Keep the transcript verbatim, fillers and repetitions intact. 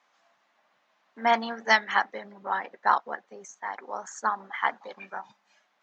Many of them had been right about what they said, while some had been wrong.